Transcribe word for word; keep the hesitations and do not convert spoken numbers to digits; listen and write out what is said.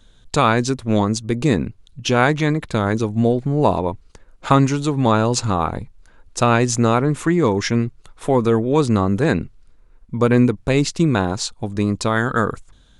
Tides at once begin. Gigantic tides of molten lava, hundreds of miles high. Tides not in free ocean, for there was none then, but in the pasty mass of the entire earth.